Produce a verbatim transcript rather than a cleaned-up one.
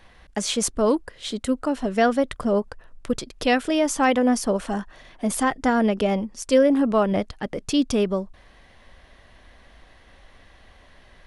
As she spoke, she took off her velvet cloak, put it carefully aside on a sofa, and sat down again, still in her bonnet, at the tea table.